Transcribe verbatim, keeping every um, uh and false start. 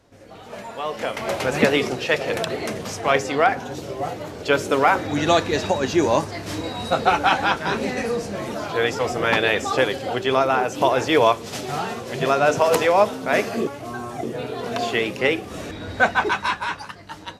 Welcome. Let's get you some chicken. Spicy wrap? Just the wrap? Would you like it as hot as you are? Chili sauce and mayonnaise. Chili, would you like that as hot as you are? Would you like that as hot as you are? Hey? Cheeky.